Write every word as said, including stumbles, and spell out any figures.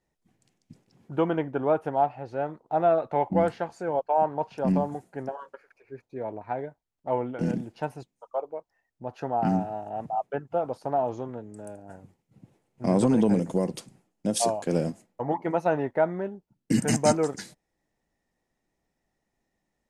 دومينيك دلوقتي معاه الحزام. انا توقعي الشخصي هو طبعا ماتش يعتبر ممكن نوعا ما خمسين خمسين ولا حاجه، او التشانسز متقاربه ماتشه مع مع بنتا، بس انا اظن ان انا اظن دومينيك برضه نفس اه الكلام. وممكن مثلا يكمل فين بالور